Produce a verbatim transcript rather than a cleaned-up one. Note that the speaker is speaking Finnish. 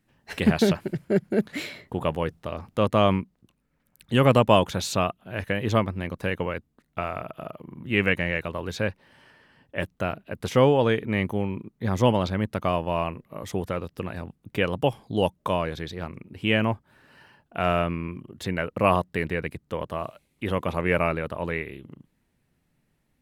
kehässä, kuka voittaa. Tota, joka tapauksessa ehkä isoimmat niin kuin takeawayt J V G:n keikalta oli se, että, että show oli niin kuin ihan suomalaiseen mittakaavaan suhteutettuna ihan kelpo luokkaa ja siis ihan hieno. Öm, sinne raahattiin tietenkin tuota, iso kasa vierailijoita, oli